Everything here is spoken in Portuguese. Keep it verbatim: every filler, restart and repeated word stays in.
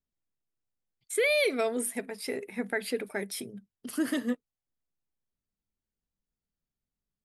Sim, vamos repartir, repartir o quartinho.